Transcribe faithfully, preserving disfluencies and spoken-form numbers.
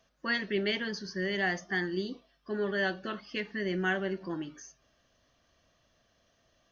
Fue el primero en suceder a Stan Lee como redactor jefe de Marvel Comics.